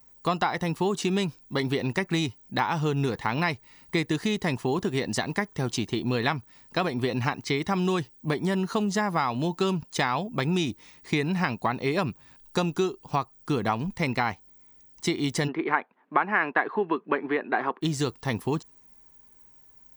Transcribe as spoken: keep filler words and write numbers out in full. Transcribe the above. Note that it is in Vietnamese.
Còn tại thành phố Hồ Chí Minh, bệnh viện cách ly đã hơn nửa tháng nay. Kể từ khi thành phố thực hiện giãn cách theo chỉ thị mười lăm, các bệnh viện hạn chế thăm nuôi, bệnh nhân không ra vào mua cơm, cháo, bánh mì, khiến hàng quán ế ẩm, cầm cự hoặc cửa đóng then cài. Chị Trần Thị Hạnh bán hàng tại khu vực bệnh viện Đại học Y Dược thành phố